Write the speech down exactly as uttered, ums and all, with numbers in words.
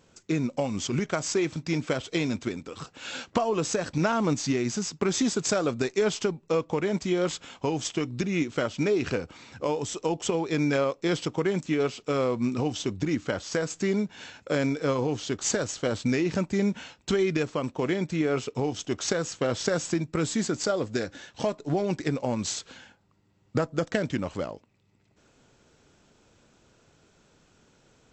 in ons. Lucas zeventien vers eenentwintig. Paulus zegt namens Jezus precies hetzelfde. Eerste uh, Korintiërs hoofdstuk drie vers negen. O, ook zo in uh, Eerste Korintiërs uh, hoofdstuk drie vers zestien en uh, hoofdstuk zes vers negentien. Tweede van Korintiërs hoofdstuk zes vers zestien. Precies hetzelfde. God woont in ons. Dat, dat kent u nog wel.